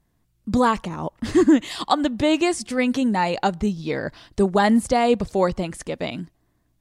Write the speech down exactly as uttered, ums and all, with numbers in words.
Blackout. On the biggest drinking night of the year, the Wednesday before Thanksgiving.